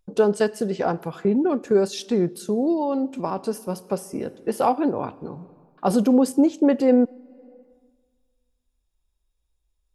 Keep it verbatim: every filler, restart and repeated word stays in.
Dann setzt du dich einfach hin und hörst still zu und wartest, was passiert. Ist auch in Ordnung. Also, du musst nicht mit dem